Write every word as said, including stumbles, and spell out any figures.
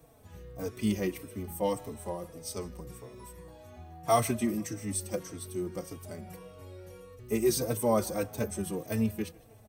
and a pH between five point five and seven point five. How should you introduce tetras to a better tank? It isn't advised to add tetras or any fish